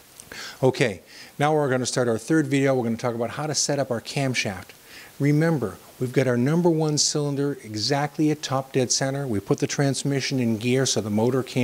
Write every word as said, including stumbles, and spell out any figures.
Okay, now we're going to start our third video. We're going to talk about how to set up our camshaft. Remember, we've got our number one cylinder exactly at top dead center. We put the transmission in gear so the motor can't